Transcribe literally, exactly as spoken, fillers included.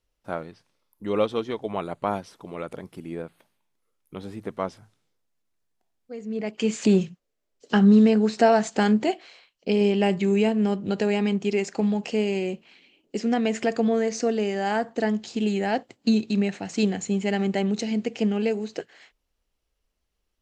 ¿sabes? Yo lo asocio como a la paz, como a la tranquilidad. No sé si te pasa. Pues mira que sí, a mí me gusta bastante eh, la lluvia, no, no te voy a mentir, es como que es una mezcla como de soledad, tranquilidad y, y me fascina, sinceramente. Hay mucha gente que no le gusta,